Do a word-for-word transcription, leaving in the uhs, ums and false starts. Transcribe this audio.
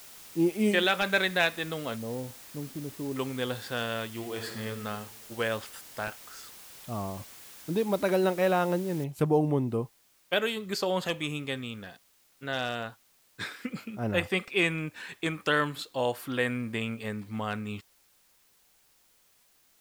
I- i- Kailangan na rin natin nung ano, nung sinusulong nila sa U S ngayon na wealth tax. Oo. Hindi, matagal nang kailangan yan eh, sa buong mundo. Pero yung gusto kong sabihin kanina, na ano? I think in in terms of lending and money,